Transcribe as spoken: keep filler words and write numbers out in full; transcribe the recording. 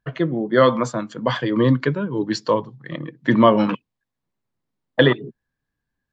مركب وبيقعد مثلا في البحر يومين كده وبيصطادوا، يعني دي دماغهم. قال لي